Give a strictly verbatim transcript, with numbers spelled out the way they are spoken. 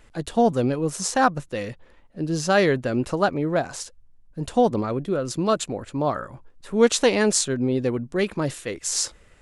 I told them it was the Sabbath day, and desired them to let me rest, and told them I would do as much more tomorrow. To which they answered me they would break my face.